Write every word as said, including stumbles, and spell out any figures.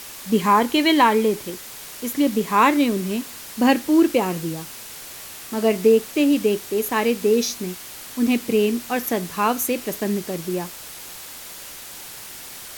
बिहार के वे लाडले थे, इसलिए बिहार ने उन्हें भरपूर प्यार दिया। मगर देखते ही देखते सारे देश ने उन्हें प्रेम और सद्भाव से प्रसन्न कर दिया।